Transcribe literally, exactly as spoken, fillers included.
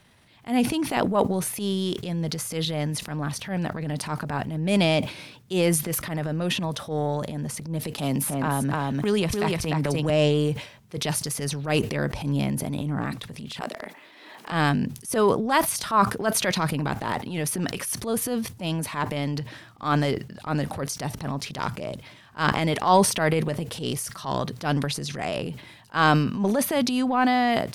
And I think that what we'll see in the decisions from last term that we're going to talk about in a minute is this kind of emotional toll and the significance um, um, really, affecting really affecting the way the justices write their opinions and interact with each other. Um, so let's talk. Let's start talking about that. You know, some explosive things happened on the on the court's death penalty docket, uh, and it all started with a case called Dunn versus Ray. Um, Melissa, do you want to